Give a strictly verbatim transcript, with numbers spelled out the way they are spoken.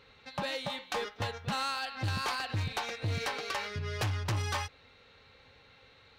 baby, but not